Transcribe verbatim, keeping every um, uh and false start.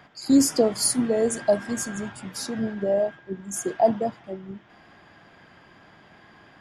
Christophe Soulez a fait ses études secondaires au lycée Albert-Camus.